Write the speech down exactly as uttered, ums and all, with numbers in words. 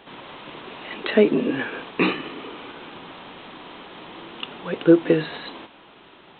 and tighten. White loop is